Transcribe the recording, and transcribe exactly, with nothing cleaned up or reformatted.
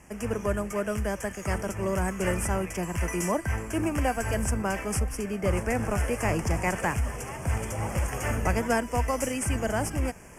Lagi berbondong-bondong datang ke kantor Kelurahan Bilensawit, Jakarta Timur demi mendapatkan sembako subsidi dari Pemprov D K I Jakarta. Paket bahan pokok berisi beras, minyak